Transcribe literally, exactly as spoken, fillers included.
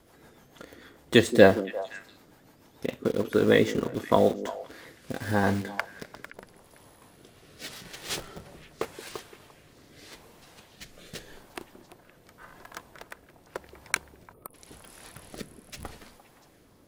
Just a yeah, quick observation of the fault at hand.